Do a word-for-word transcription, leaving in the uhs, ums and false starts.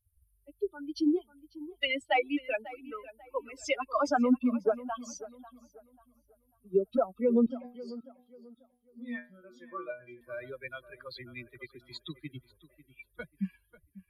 E tu non dici niente, te ne stai lì tranquillo, come se la cosa non ti riguardasse. Io proprio non ti capisco. Niente, se vuoi la verità, io ho ben altre cose in mente che questi stupidi, stupidi.